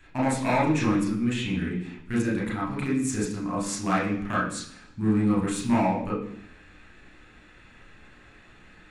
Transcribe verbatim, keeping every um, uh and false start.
Almost all the joints of the machinery present a complicated system of sliding parts moving over small but